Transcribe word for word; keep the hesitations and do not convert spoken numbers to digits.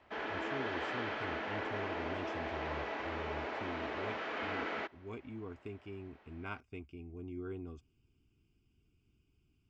I'm sure there's some kind of internal dimension to that, um, to what you what you are thinking and not thinking when you are in those